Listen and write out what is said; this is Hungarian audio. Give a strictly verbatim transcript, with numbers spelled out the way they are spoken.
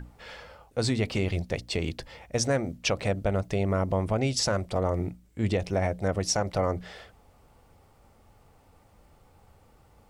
Az ügyek érintettjeit. Ez nem csak ebben a témában van, így számtalan ügyet lehetne, vagy számtalan